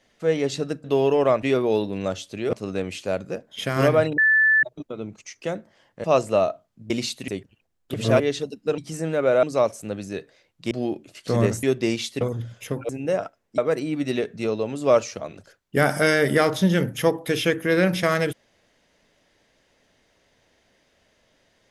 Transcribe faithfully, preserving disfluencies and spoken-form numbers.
ve yaşadık doğru orantılıyor ve olgunlaştırıyor demişlerdi. Şahane. Buna ben inanmıyordum küçükken. Fazla geliştiriyor. Doğru. Yaşadıklarım ikizimle beraber aslında bizi bu fikri Doğru. destekliyor, değiştiriyor. Doğru. Çok Bizimle beraber iyi bir dili- diyalogumuz var şu anlık. ya e, Yalçıncığım çok teşekkür ederim. Şahane bir